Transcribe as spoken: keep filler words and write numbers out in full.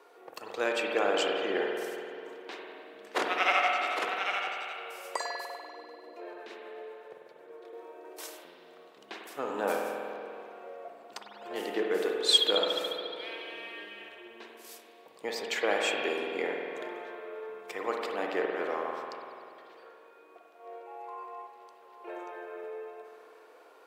I'm glad you guys are here. Oh no. I need to get rid of the stuff. Here's the trash should be in here. Okay, what can I get rid of?